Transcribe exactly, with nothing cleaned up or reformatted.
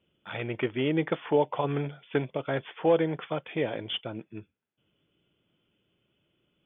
Einige wenige Vorkommen sind bereits vor dem Quartär entstanden.